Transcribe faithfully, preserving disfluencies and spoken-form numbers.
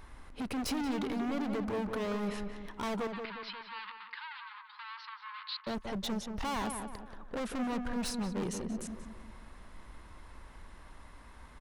He continued, immitigably grave, either death had just passed, or for more personal reasons.